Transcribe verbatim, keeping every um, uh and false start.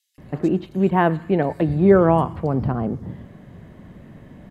Like we each, we'd have, you know, a year off one time.